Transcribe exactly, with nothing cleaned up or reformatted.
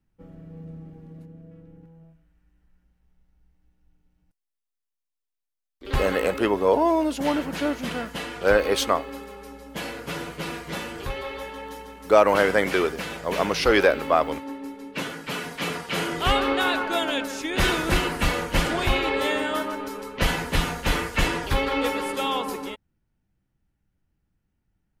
And, and people go, oh, there's a wonderful church in town. Uh, it's not. God don't have anything to do with it. I'm, I'm going to show you that in the Bible. I'm not going to choose between them if it stalls again.